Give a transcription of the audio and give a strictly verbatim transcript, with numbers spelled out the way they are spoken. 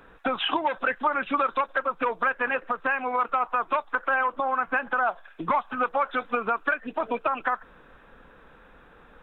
С хубав прехвърлящ удар, топката се оплете, не спасаемо вратата. Топката е отново на центъра. Гости започват за трети път оттам, как